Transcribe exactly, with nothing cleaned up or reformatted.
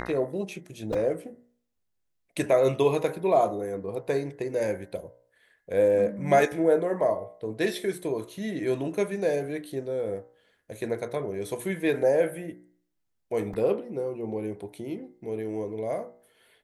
tem algum tipo de neve, que tá, Andorra tá aqui do lado, né? Andorra tem, tem neve e tal. É, Uhum. mas não é normal. Então, desde que eu estou aqui, eu nunca vi neve aqui na, aqui na Catalunha. Eu só fui ver neve, bom, em Dublin, né? Onde eu morei um pouquinho, morei um ano lá.